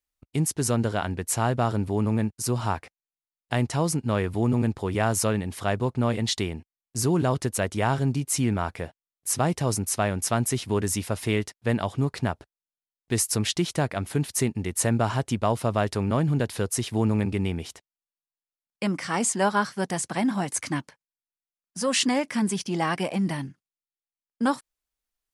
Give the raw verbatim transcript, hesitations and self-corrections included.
Insbesondere an bezahlbaren Wohnungen, so Haag. tausend neue Wohnungen pro Jahr sollen in Freiburg neu entstehen. So lautet seit Jahren die Zielmarke. zweitausendzweiundzwanzig wurde sie verfehlt, wenn auch nur knapp. Bis zum Stichtag am fünfzehnten Dezember hat die Bauverwaltung neunhundertvierzig Wohnungen genehmigt. Im Kreis Lörrach wird das Brennholz knapp. So schnell kann sich die Lage ändern. Noch